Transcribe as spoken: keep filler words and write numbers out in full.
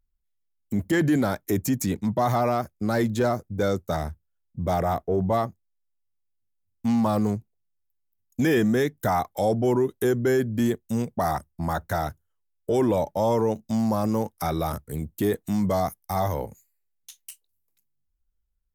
nke dị n'etiti mpaghara Niger Delta bara ụba mmanụ, na-eme ka ọ bụrụ ebe dị mkpa maka ụlọ ọrụ mmanụ ala nke mba ahụ.